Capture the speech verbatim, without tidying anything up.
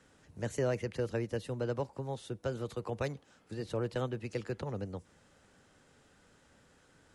Merci d'avoir accepté notre invitation. Bah d'abord, comment se passe votre campagne ? Vous êtes sur le terrain depuis quelque temps là maintenant ?